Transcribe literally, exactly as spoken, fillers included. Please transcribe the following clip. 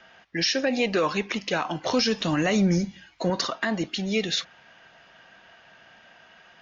Le chevalier d'or répliqua en projetant Laimi contre un des piliers de son